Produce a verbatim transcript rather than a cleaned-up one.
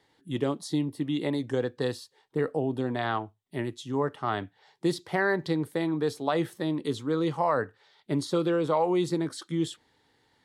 You don't seem to be any good at this. They're older now, and it's your time. This parenting thing, this life thing is really hard. And so there is always an excuse.